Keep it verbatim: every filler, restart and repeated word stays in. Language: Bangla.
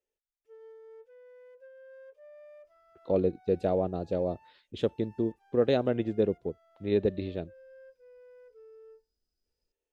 কলেজে যাওয়া না যাওয়া এসব কিন্তু পুরোটাই আমরা নিজেদের উপর, নিজেদের ডিসিশন।